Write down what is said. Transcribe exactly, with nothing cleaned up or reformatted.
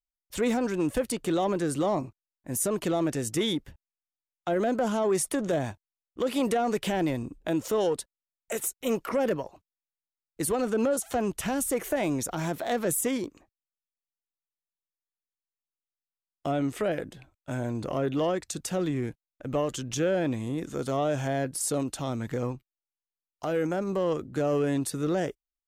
three hundred fifty kilometers long and some kilometers deep. I remember how we stood there, looking down the canyon and thought, it's incredible. It's one of the most fantastic things I have ever seen. I'm Fred, and I'd like to tell you about a journey that I had some time ago. I remember going to the lake